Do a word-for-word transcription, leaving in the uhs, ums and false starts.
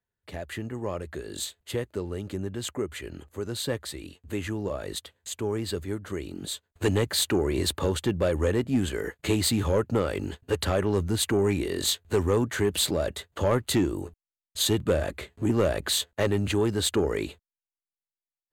captioned eroticas. Check the link in the description for the sexy, visualized stories of your dreams. The next story is posted by Reddit user Casey Hart nine. The title of the story is The Road Trip Slut, Part two. Sit back, relax, and enjoy the story.